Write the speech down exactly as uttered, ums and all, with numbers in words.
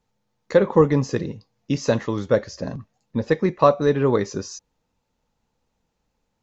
Karakurgan City, east-central Uzbekistan, in a thickly populated oasis.